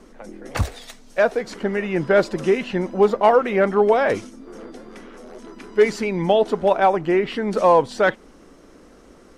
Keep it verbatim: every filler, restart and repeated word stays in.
country. Ethics Committee investigation was already underway, facing multiple allegations of sexual